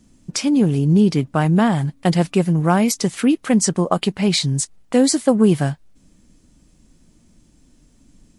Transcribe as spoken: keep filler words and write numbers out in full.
continually needed by man and have given rise to three principal occupations, those of the weaver,